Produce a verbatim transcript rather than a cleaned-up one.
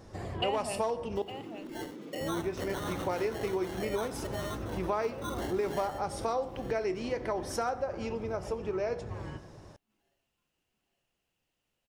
É o asfalto novo, um investimento de quarenta e oito milhões, que vai levar asfalto, galeria, calçada e iluminação de L E D